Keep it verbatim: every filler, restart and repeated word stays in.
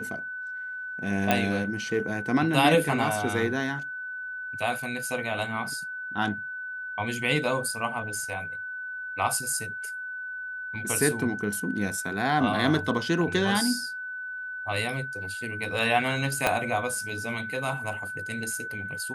ايوه آه، ايوه. مش هيبقى أتمنى انت إن عارف يرجع عصر زي انا ده يعني. انت عارف انا نفسي ارجع لانهي عصر؟ عن هو مش بعيد قوي بصراحه، بس يعني العصر الست، ام الست أم كلثوم. كلثوم، يا سلام، أيام اه الطباشير وكده كان يعني. بص، ايام التبشير وكده يعني. انا نفسي ارجع بس بالزمن كده، احضر حفلتين للست ام كلثوم.